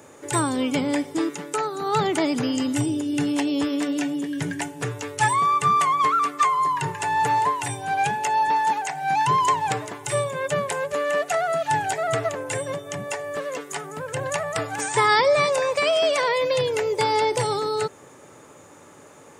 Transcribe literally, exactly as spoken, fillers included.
அழகு பாடலிலே